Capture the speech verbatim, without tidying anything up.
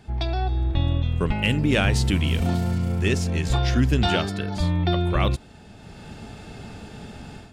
From N B I Studios, this is Truth and Justice, a crowd.